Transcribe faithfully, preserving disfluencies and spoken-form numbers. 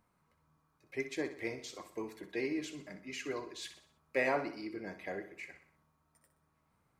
The picture it paints of both Judaism and Israel is barely even a caricature.